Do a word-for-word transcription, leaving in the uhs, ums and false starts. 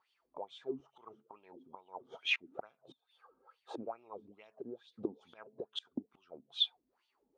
Els seus corresponents valors xifrats seran les lletres dels vèrtexs oposats.